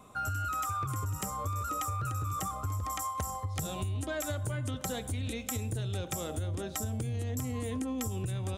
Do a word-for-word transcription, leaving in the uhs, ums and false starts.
సంబరపడు చకిలి గింతల పరవశమే నేను నవ